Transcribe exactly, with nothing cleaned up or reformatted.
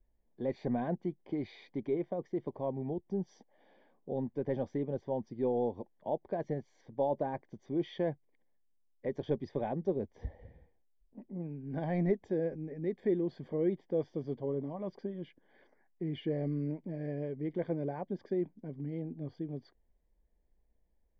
Letzten Montag war die G V von K M U Muttens und dort hast du nach siebenundzwanzig Jahren abgegeben. Es sind jetzt ein paar Tage dazwischen. Hat sich schon etwas verändert? Nein, nicht, äh, nicht viel, außer Freude, dass das ein toller Anlass war. Es war ähm, äh, wirklich ein Erlebnis gewesen. Für mich nach siebenundzwanzig